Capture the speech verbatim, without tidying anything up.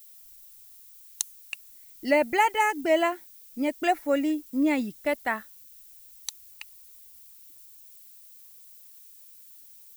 Le Bladagbe la, nye kple foli nye yi keta.